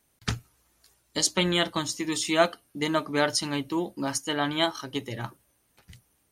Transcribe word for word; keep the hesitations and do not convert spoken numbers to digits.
Espainiar konstituzioak denok behartzen gaitu gaztelania jakitera.